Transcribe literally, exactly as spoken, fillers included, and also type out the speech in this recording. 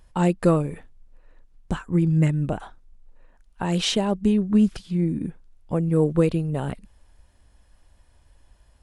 I go, but remember, I shall be with you on your wedding night.